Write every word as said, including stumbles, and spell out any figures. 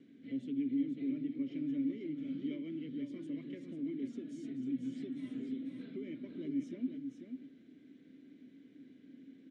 se dérouler au courant des prochaines années. Et il y aura une réflexion à savoir qu'est-ce qu'on veut le site, du site, peu importe la mission.